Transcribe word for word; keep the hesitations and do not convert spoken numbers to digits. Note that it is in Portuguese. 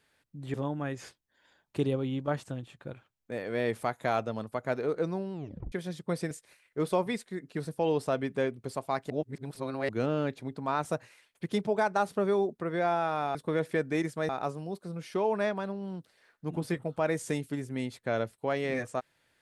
de vão, mas queria ir bastante, cara. É, é, facada, mano, facada. Eu, eu não tive chance de conhecer eles. Eu só vi isso que, que você falou, sabe? da- Do pessoal falar que o não é gigante, muito massa. Fiquei empolgadaço pra ver, o, pra ver a discografia deles, mas as músicas no show, né? Mas não, não consegui comparecer, infelizmente, cara. Ficou aí essa.